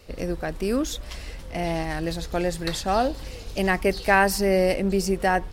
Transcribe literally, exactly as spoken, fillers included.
educatius, eh, a les escoles bressol. En aquest cas eh, hem visitat